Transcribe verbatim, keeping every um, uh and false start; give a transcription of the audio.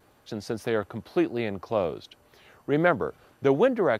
since they are completely enclosed. Remember, the wind direction